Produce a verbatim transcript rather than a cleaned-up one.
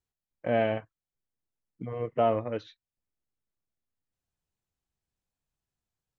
É, não tava, acho.